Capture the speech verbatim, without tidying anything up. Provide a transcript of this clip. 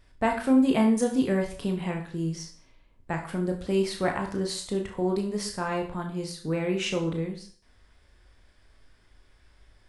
Back from the ends of the earth came Heracles, back from the place where Atlas stood holding the sky upon his weary shoulders.